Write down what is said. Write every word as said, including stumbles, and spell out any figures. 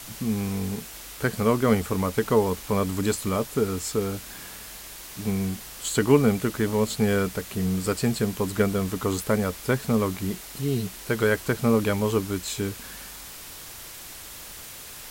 technologią, informatyką od ponad dwudziestu lat z szczególnym tylko i wyłącznie takim zacięciem pod względem wykorzystania technologii i tego, jak technologia może być